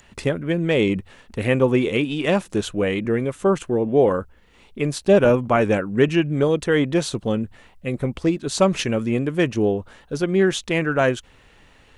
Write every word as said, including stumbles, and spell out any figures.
attempt been made to handle the A E F this way during the First World War, instead of by that rigid military discipline and complete assumption of the individual as a mere standardized